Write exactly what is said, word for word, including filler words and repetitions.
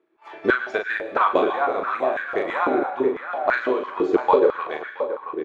Mesmo que você tenha trabalhado amanhã é feriado, mas hoje você pode aproveitar.